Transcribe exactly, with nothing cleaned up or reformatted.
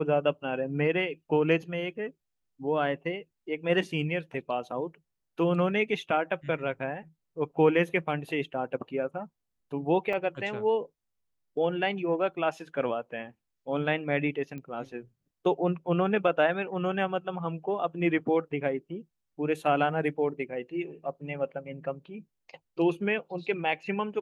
को ज्यादा अपना रहे हैं। मेरे कॉलेज में एक वो आए थे, एक मेरे सीनियर थे पास आउट, तो उन्होंने एक स्टार्टअप कर हम्म, रखा है। वो कॉलेज के फंड से स्टार्टअप किया था। तो वो क्या करते हैं, अच्छा। वो ऑनलाइन योगा क्लासेस करवाते हैं, ऑनलाइन मेडिटेशन हम्म, क्लासेस। तो उन उन्होंने बताया, मेरे उन्होंने मतलब हमको अपनी रिपोर्ट दिखाई थी, पूरे सालाना रिपोर्ट दिखाई थी अपने मतलब इनकम की। तो उसमें उनके मैक्सिमम जो